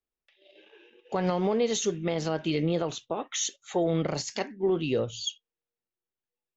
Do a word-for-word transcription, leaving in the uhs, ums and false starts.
Quan el món era sotmès a la tirania dels pocs, fou un rescat gloriós.